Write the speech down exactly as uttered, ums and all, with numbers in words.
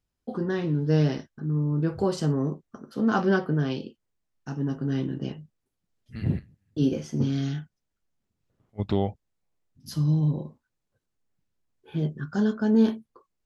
多くないので、あの旅行者もそんな危なくない、危なくないので、うん。なるいいですね。ほど。そう。ね、なかなかね、